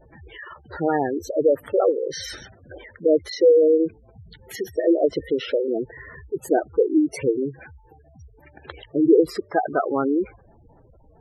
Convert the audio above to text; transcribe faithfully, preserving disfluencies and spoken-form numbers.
plants, other flowers, but uh, just an artificial one. It's not for eating. And you also cut that one